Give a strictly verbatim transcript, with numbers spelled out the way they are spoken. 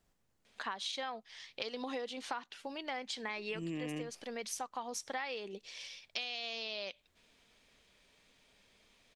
caixão, ele morreu de infarto fulminante, né? E eu que prestei hum. os primeiros socorros pra ele. É...